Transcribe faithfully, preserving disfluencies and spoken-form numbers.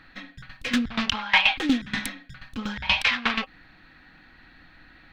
Boy, boleh kamu